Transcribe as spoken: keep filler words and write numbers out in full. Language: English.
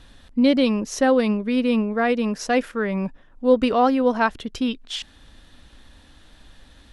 Knitting, sewing, reading, writing, ciphering will be all you will have to teach.